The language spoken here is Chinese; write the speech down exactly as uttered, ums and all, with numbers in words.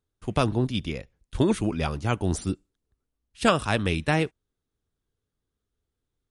除办公地点同属两家公司，上海美呆